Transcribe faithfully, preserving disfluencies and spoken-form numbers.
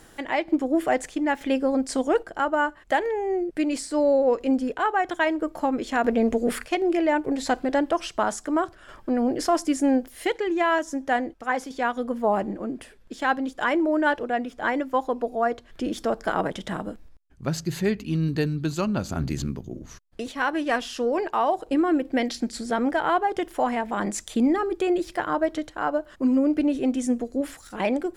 meinen alten Beruf als Kinderpflegerin zurück, aber dann bin ich so in die Arbeit reingekommen. Ich habe den Beruf kennengelernt und es hat mir dann doch Spaß gemacht. Und nun ist aus diesem Vierteljahr sind dann dreißig Jahre geworden und ich habe nicht einen Monat oder nicht eine Woche bereut, die ich dort gearbeitet habe. Was gefällt Ihnen denn besonders an diesem Beruf? Ich habe ja schon auch immer mit Menschen zusammengearbeitet. Vorher waren es Kinder, mit denen ich gearbeitet habe. Und nun bin ich in diesen Beruf reingekommen